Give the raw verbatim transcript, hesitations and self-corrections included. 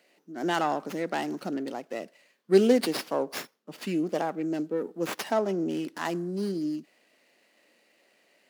not all, because everybody ain't going to come to me like that. Religious folks, a few that I remember, was telling me I need